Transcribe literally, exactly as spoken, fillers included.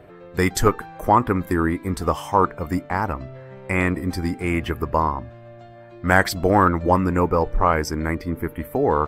They took quantum theory into the heart of the atom and into the age of the bomb. Max Born won the Nobel Prize in nineteen fifty-four